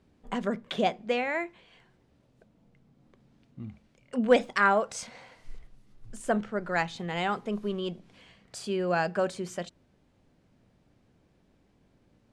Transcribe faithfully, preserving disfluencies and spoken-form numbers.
ever get there mm. without some progression. And I don't think we need to uh, go to such